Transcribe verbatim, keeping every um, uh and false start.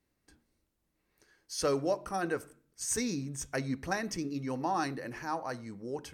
So what kind of seeds are you planting in your mind, and how are you watering?